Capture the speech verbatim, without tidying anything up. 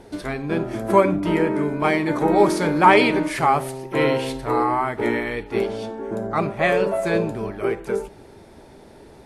Trennen von dir, du meine große Leidenschaft, ich trage dich am Herzen, du läutest